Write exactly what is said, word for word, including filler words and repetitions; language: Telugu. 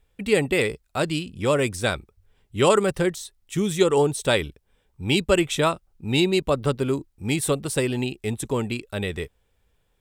క్వాలిటీ అంటే అది your exam, your methods, choose your own style, మీ పరీక్ష, మీ మీ పద్ధతులు, మీ సొంత శైలిని ఎంచుకోండి అనేదే.